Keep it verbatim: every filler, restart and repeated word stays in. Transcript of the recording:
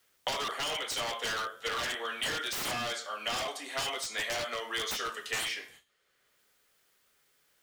Other helmets out there that are anywhere near this size are novelty helmets, and they have no real certification.